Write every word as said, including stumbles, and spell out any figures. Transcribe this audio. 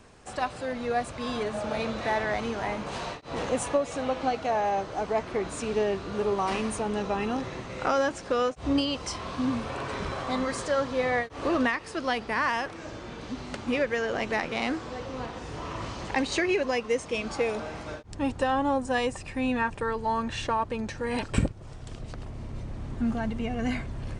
Stuff through U S B is way better anyway. It's supposed to look like a, a record. See the little lines on the vinyl? Oh, that's cool. Neat. And we're still here. Ooh, Max would like that. He would really like that game. Like what? I'm sure he would like this game too. McDonald's ice cream after a long shopping trip. I'm glad to be out of there.